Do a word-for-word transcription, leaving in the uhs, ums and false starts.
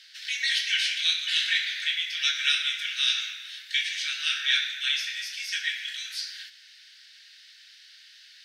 Primește ajutorul economic privitor la Grand Interharul. Crăciunul Anului acum este deschis pentru toți.